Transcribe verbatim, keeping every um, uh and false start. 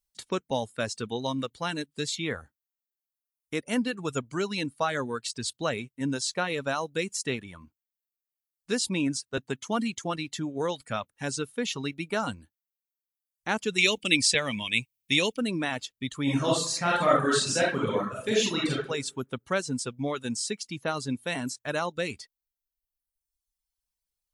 football festival on the planet this year. It ended with a brilliant fireworks display in the sky of Al Bayt Stadium. This means that the twenty twenty-two World Cup has officially begun. After the opening ceremony, the opening match between hosts Qatar versus Ecuador officially took place with the presence of more than sixty thousand fans at Al Bayt.